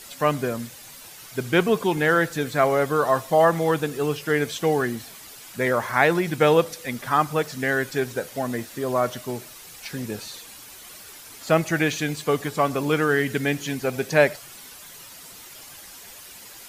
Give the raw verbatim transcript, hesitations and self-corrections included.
from them. The biblical narratives, however, are far more than illustrative stories. They are highly developed and complex narratives that form a theological treatise. Some traditions focus on the literary dimensions of the text.